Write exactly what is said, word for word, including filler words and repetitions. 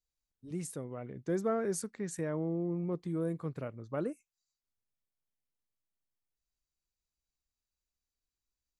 Listo, vale. Entonces va eso que sea un motivo de encontrarnos, ¿vale?